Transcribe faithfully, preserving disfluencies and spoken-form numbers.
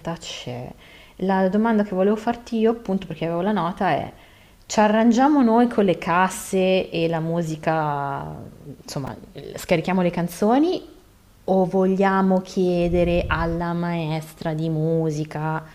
touch. La domanda che volevo farti io, appunto perché avevo la nota, è: ci arrangiamo noi con le casse e la musica, insomma, scarichiamo le canzoni, o vogliamo chiedere alla maestra di musica